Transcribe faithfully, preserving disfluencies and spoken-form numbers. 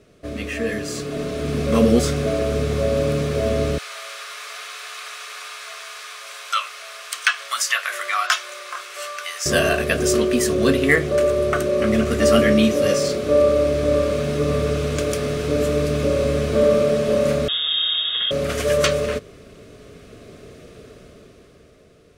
Make sure there's bubbles. Oh, one step I forgot is uh, I got this little piece of wood here. I'm gonna put this underneath this.